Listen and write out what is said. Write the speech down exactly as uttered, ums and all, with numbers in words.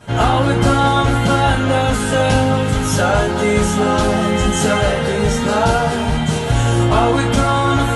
Are we gonna find ourselves inside these lines, inside these lines? Are we gonna